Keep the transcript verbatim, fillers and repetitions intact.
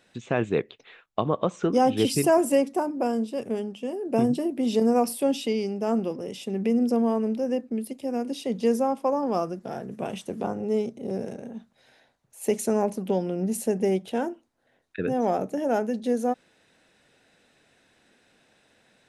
Kişisel zevk. Ama asıl Yani rap'in kişisel zevkten bence önce Hı hı. bence bir jenerasyon şeyinden dolayı. Şimdi benim zamanımda rap müzik herhalde şey Ceza falan vardı galiba. İşte ben ne e, seksen altı doğumluyum, lisedeyken ne Evet. vardı? Herhalde Ceza